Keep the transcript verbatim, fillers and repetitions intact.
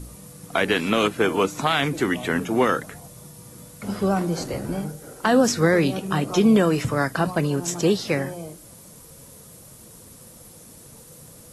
I didn't know if it was time to return to work. I was worried. I didn't know if our company would stay here.